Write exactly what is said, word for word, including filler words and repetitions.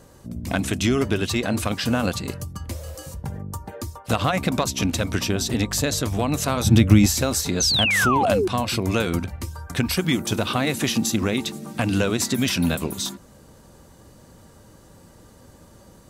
and for durability and functionality. The high combustion temperatures in excess of one thousand degrees Celsius at full and partial load contribute to the high efficiency rate and lowest emission levels.